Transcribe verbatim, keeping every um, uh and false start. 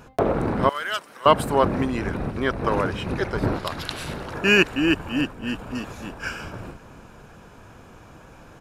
Говорят, рабство отменили. Нет, товарищи, это не так.